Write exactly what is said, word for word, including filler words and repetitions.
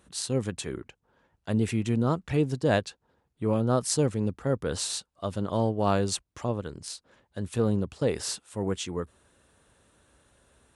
servitude, and if you do not pay the debt, you are not serving the purpose of an all-wise providence and filling the place for which you were